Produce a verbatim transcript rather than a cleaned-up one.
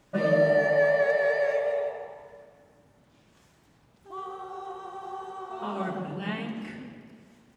Our blank